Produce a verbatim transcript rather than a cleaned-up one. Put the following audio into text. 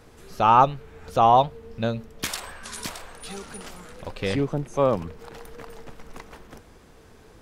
สามสองหนึ่งโอเคคิวคอนเฟิร์ม